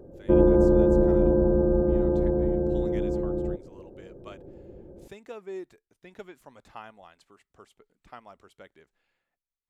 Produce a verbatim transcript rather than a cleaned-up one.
thing, and that's that's kind of you know, t- you know pulling at his heartstrings a little bit. But think of it think of it from a timeline's pers- perspe- timeline perspective.